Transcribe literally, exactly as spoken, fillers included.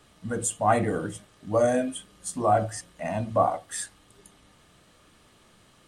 with spiders, worms, slugs and bugs.